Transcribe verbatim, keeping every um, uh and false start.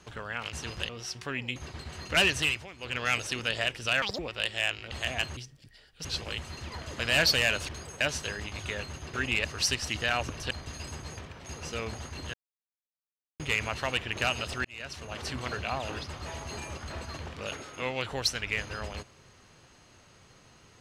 look around and see what they... It was pretty neat. But I didn't see any point looking around to see what they had, because I already knew what they had, and it had. Especially, like, they actually had a three D S there you could get three D S for sixty thousand too. So, in the game, I probably could have gotten a three D S for like two hundred dollars. But, well, of course, then again, they're only...